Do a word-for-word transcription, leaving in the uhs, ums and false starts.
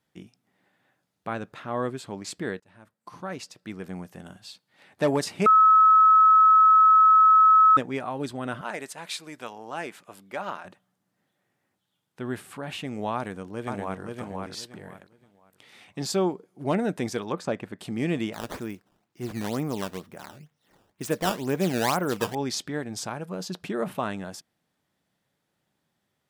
by the power of his Holy Spirit, to have Christ be living within us. That what's hidden that we always want to hide, it's actually the life of God, the refreshing water, the living water, water the living water, Spirit. Water. And so one of the things that it looks like if a community actually is knowing the love of God is that that living water of the Holy Spirit inside of us is purifying us.